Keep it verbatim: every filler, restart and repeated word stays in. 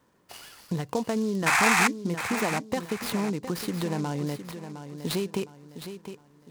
La compagnie l'a rendu maîtrise à la perfection les possibles de la marionnette. J'ai été